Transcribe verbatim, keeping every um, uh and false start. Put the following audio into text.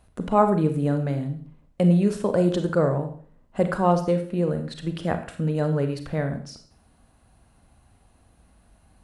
The poverty of the young man and the youthful age of the girl had caused their feelings to be kept from the young lady's parents.